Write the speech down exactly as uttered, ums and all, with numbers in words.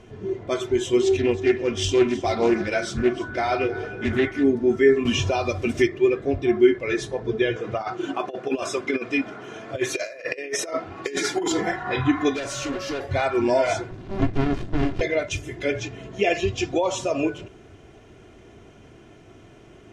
para as pessoas que não têm condições de pagar o ingresso muito caro e ver que o governo do estado, a prefeitura, contribui para isso, para poder ajudar a população que não tem essa, essa, esse, de poder assistir um show caro nosso. É gratificante e a gente gosta muito.